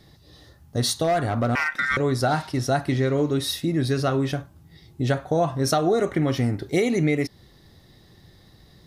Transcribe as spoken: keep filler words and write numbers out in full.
da história. Abraão gerou Isaac, Isaac gerou dois filhos, Esaú e Jacó. Esaú era o primogênito. Ele merecia